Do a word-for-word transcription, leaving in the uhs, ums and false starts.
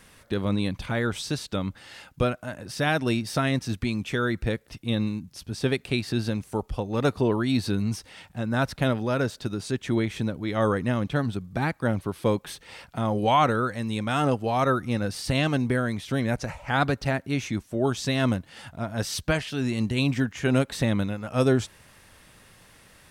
on the entire system. But uh, sadly, science is being cherry-picked in specific cases and for political reasons, and that's kind of led us to the situation that we are right now. In terms of background for folks, uh, water and the amount of water in a salmon-bearing stream, that's a habitat issue for salmon, uh, especially the endangered Chinook salmon and others